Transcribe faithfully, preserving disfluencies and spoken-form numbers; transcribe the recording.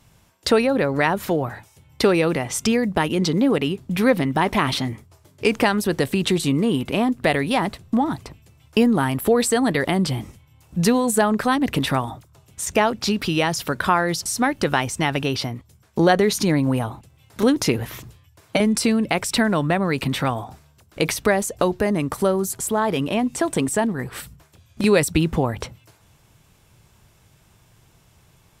Toyota RAV four. Toyota, steered by ingenuity, driven by passion. It comes with the features you need and, better yet, want. Inline four-cylinder engine, dual-zone climate control, Scout G P S for cars' smart device navigation, leather steering wheel, Bluetooth, Entune external memory control, express open and close sliding and tilting sunroof, U S B port,